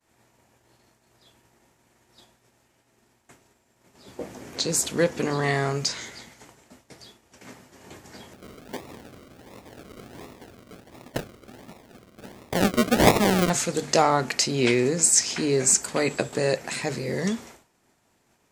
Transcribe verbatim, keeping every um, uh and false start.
Just ripping around. For the dog to use, he is quite a bit heavier.